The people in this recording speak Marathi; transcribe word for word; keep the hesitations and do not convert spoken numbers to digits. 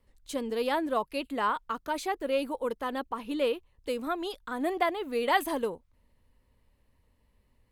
चंद्रयान रॉकेटला आकाशात रेघ ओढताना पाहिले तेव्हा मी आनंदाने वेडा झालो.